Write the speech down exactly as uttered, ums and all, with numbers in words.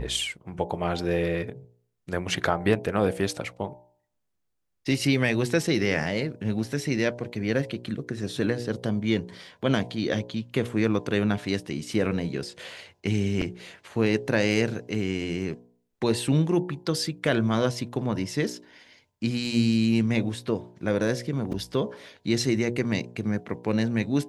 es un poco más de, de música ambiente, ¿no? De fiesta, supongo. Sí, sí, me gusta esa idea, ¿eh? Me gusta esa idea porque vieras que aquí lo que se suele hacer también, bueno, aquí, aquí que fui el otro día a una fiesta, hicieron ellos, eh, fue traer, eh, pues un grupito así calmado, así como dices, y me gustó, la verdad es que me gustó, y esa idea que me, que me propones me gusta.